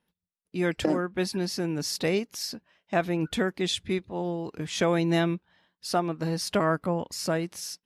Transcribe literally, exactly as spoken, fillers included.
your tour business in the States, having Turkish people showing them some of the historical sites